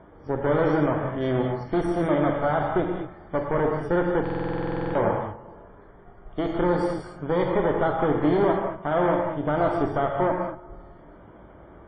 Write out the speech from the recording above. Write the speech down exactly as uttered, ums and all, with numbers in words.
zabeleženo i u spisima i na karti, pa pored crkve i kroz vekove tako je bilo, a evo i danas je tako.